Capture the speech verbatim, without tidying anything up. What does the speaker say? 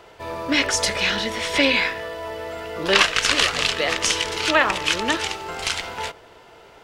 Max took her out of the fair. Luna too, I bet. Well, Luna.